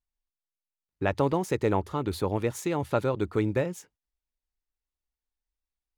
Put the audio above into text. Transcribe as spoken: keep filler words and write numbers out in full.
La tendance est-elle en train de se renverser en faveur de Coinbase?